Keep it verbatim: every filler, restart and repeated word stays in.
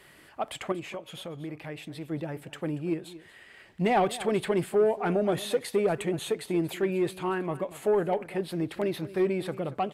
up to twenty shots or so of medications every day for twenty years. Now it's twenty twenty-four, I'm almost sixty, I turned sixty in three years' time. I've got four adult kids in their twenties and thirties, I've got a bunch